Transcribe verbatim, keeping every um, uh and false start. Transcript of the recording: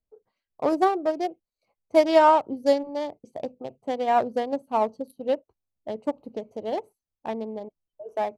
O yüzden, böyle, tereyağı üzerine, işte, ekmek, tereyağı üzerine salça sürüp, eee, çok tüketiriz annemle özellikle.